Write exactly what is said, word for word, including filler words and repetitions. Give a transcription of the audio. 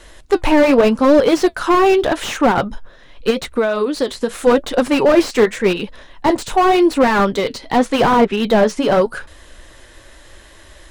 The periwinkle is a kind of shrub. It grows at the foot of the oyster tree, and twines round it as the ivy does the oak.